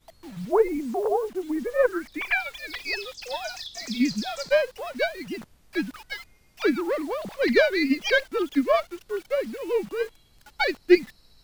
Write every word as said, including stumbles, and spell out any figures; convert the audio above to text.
way more than we've ever seen in the forest. He's not a bad one. He's a red wolf. I gotta check those two boxes for a second a little bit. I think